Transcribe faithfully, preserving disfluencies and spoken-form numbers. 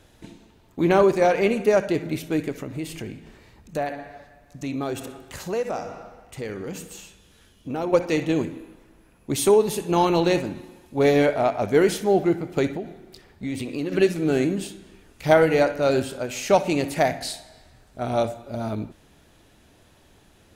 We know without any doubt, Deputy Speaker, from history that the most clever terrorists know what they're doing. We saw this at nine eleven, where uh, a very small group of people, using innovative means, carried out those uh, shocking attacks uh, um,